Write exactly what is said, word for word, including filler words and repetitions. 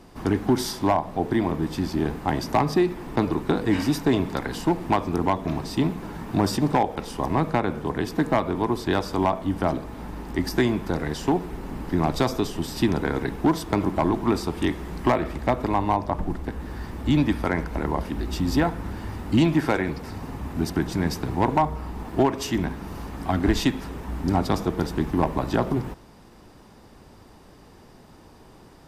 recurs la o primă decizie a instanței, pentru că există interesul, m-ați întrebat cum mă simt, mă simt ca o persoană care dorește ca adevărul să iasă la iveală. Există interesul, prin această susținere în recurs, pentru ca lucrurile să fie clarificate la înalta curte. Indiferent care va fi decizia, indiferent despre cine este vorba, oricine a greșit din această perspectivă a plagiatului,